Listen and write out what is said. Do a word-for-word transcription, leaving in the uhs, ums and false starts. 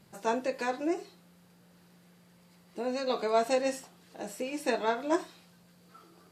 bastante carne. Entonces lo que voy a hacer es así cerrarla